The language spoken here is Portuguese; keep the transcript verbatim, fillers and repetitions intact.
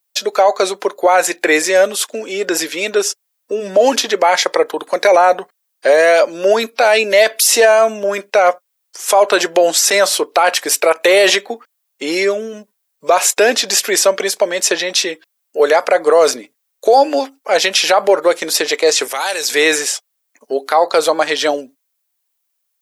do Cáucaso por quase treze anos, com idas e vindas, um monte de baixa para tudo quanto é lado, é, muita inépcia, muita falta de bom senso tático estratégico e um, bastante destruição, principalmente se a gente olhar para Grozny. Como a gente já abordou aqui no CGCast várias vezes, o Cáucaso é uma região